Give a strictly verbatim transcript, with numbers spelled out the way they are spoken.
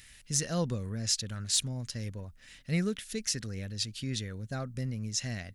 His elbow rested on a small table, and he looked fixedly at his accuser without bending his head.